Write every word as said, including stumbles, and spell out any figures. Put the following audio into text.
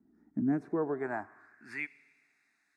And that's where we're going to zero